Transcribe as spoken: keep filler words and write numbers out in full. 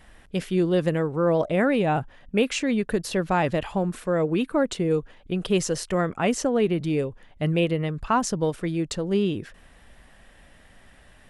If you live in a rural area, make sure you could survive at home for a week or two in case a storm isolated you and made it impossible for you to leave.